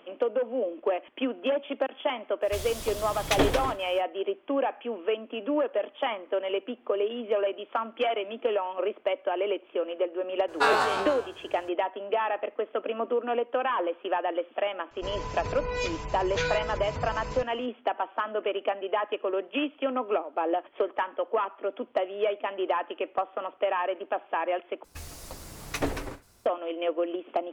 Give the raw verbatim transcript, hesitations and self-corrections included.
Dovunque, più dieci per cento per esempio in Nuova Caledonia e addirittura più ventidue per cento nelle piccole isole di Saint-Pierre e Miquelon rispetto alle elezioni del duemiladue. dodici candidati in gara per questo primo turno elettorale, si va dall'estrema sinistra trotskista all'estrema destra nazionalista, passando per i candidati ecologisti o no global. Soltanto quattro tuttavia i candidati che possono sperare di passare al secondo. Sono il neogollista